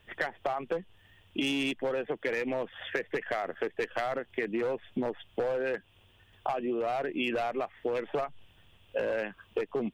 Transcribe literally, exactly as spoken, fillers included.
desgastante, y por eso queremos festejar, festejar que Dios nos puede ayudar y dar la fuerza eh, de cumplir